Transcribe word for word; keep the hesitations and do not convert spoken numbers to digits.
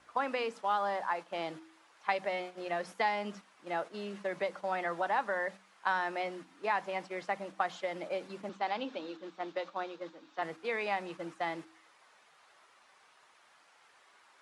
Coinbase wallet. I can type in, you know, send, you know, E T H or Bitcoin or whatever. Um, and yeah, to answer your second question, it, you can send anything. You can send Bitcoin, you can send Ethereum, you can send